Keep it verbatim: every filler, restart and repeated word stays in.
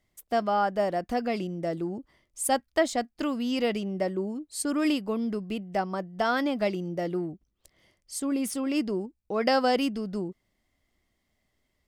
ಸ್ತವಾದ ರಥಗಳಿಂದಲೂ ಸತ್ತ ಶತ್ರುವೀರರಿಂದಲೂ ಸುರುಳಿಗೊಂಡು ಬಿದ್ದ ಮದ್ದಾನೆಗಳಿಂದಲೂ ಸುಳಿಸುಳಿದು ಒಡವರಿದುದು